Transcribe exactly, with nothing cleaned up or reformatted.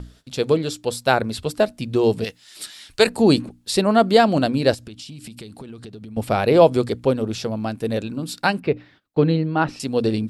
cioè voglio spostarmi, spostarti dove? Per cui se non abbiamo una mira specifica in quello che dobbiamo fare, è ovvio che poi non riusciamo a mantenerli, non, anche con il massimo delle